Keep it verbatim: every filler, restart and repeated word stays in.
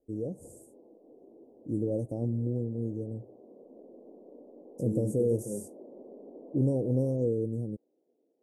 días y el lugar estaba muy, muy lleno. Sí, Entonces, uno, uno de mis amigos